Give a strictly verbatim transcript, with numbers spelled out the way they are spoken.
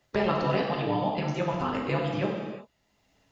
Per l'autore ogni uomo è un dio mortale e ogni dio